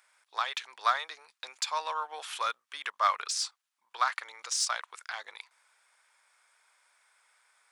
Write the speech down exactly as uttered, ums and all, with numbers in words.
Light and blinding, intolerable flood beat about us, blackening the sight with agony.